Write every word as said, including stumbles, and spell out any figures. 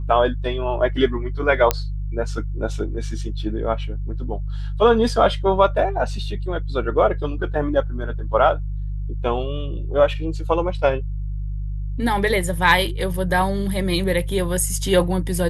Então ele tem um equilíbrio muito legal nessa, nessa, nesse sentido, eu acho muito bom. Falando nisso, eu acho que eu vou até assistir aqui um episódio agora, que eu nunca terminei a primeira temporada, então eu acho que a gente se fala mais tarde. Não, beleza, vai, eu vou dar um remember aqui, eu vou assistir algum episódio